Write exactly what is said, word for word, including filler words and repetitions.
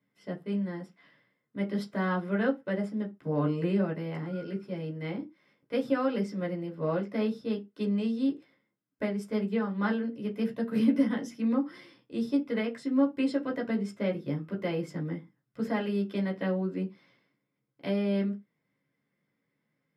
της Αθήνας με το Σταύρο που πέρασαμε πολύ ωραία, η αλήθεια είναι. Τα είχε όλα η σημερινή βόλτα, είχε κυνήγι περιστεριών, μάλλον γιατί αυτό ακούγεται άσχημο, είχε τρέξιμο πίσω από τα περιστέρια που ταΐσαμε, που θα έλεγε και ένα τραγούδι. Ε,